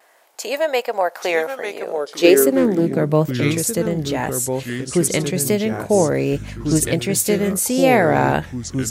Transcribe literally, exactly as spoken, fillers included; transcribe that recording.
To even make it more clear for you, clear Jason and Luke are both Jason interested in Jess, who's interested in Corey, who's interested in Sierra,